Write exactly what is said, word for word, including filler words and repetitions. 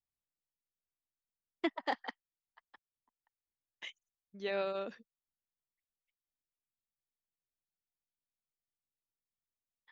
Yo,